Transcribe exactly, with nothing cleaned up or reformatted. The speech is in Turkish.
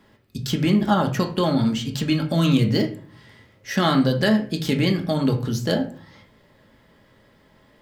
iki bin, aa çok da olmamış. iki bin on yedi. Şu anda da iki bin on dokuzda.